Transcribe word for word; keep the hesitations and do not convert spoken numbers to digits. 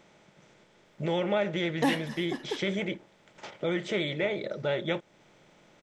normal diyebileceğimiz bir şehir ölçeğiyle ya da